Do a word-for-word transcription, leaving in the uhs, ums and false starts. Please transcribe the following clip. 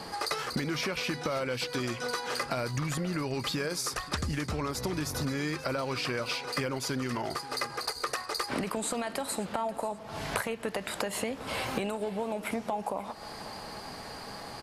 Mais ne cherchez pas à l'acheter. À douze mille euros pièce, il est pour l'instant destiné à la recherche et à l'enseignement. Les consommateurs ne sont pas encore prêts, peut-être tout à fait, et nos robots non plus, pas encore.